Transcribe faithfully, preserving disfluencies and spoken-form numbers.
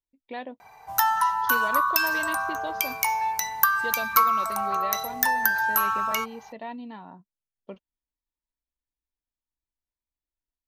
claro. Que igual es como bien exitosa. Yo tampoco no tengo idea cuándo, no sé de qué país será ni nada.